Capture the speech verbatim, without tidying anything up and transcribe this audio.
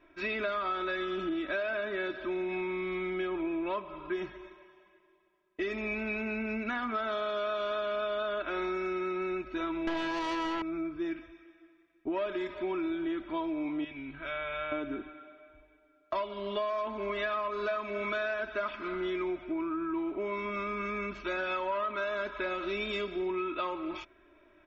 نزل عليه آية من ربه إنما أنت منذر ولكل قوم هاد الله يعلم ما تحمل كل أنثى وما تغيض الأرحام